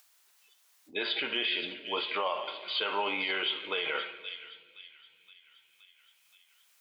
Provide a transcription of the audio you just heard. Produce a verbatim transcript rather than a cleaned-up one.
This tradition was dropped several years later.